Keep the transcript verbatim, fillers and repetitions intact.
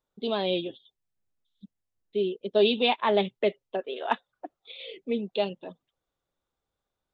Última de ellos. Sí, estoy a la expectativa. Me encanta.